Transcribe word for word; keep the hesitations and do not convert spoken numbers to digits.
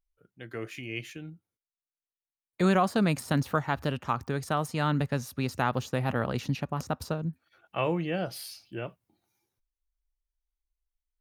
negotiation. It would also make sense for Hefta to talk to Excelsior because we established they had a relationship last episode. Oh, yes. Yep.